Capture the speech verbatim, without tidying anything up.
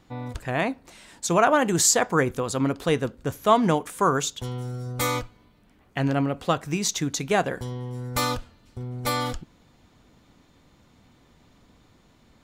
Okay? So what I want to do is separate those. I'm going to play the, the thumb note first, and then I'm going to pluck these two together.